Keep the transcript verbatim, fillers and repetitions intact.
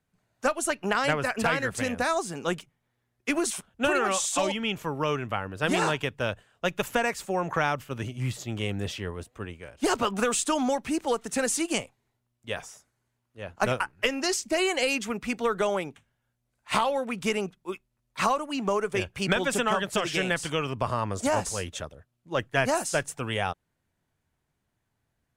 That was like nine, was th nine or ten thousand. Like, it was no, pretty no, no, much no. So oh, you mean for road environments? I yeah. mean, like at the like the FedEx Forum crowd for the Houston game this year was pretty good. Yeah, but there were still more people at the Tennessee game. Yes. Yeah. I, I, in this day and age, when people are going, how are we getting? How do we motivate yeah. people? Memphis to and Arkansas shouldn't games? have to go to the Bahamas yes. to go play each other. Like that's yes. that's the reality.